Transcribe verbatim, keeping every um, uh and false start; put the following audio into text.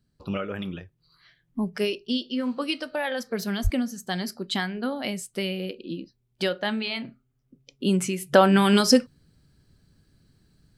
acostumbro a verlos en inglés. Ok, y, y un poquito para las personas que nos están escuchando, este, y yo también insisto, no, no sé